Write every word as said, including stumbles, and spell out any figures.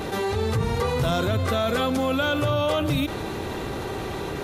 తరతరములలో నీ